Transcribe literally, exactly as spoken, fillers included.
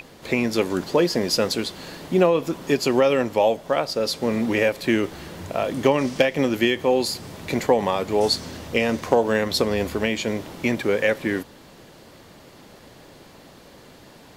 pains of replacing these sensors, you know, it's a rather involved process when we have to uh, go back into the vehicles, control modules, and program some of the information into it after you've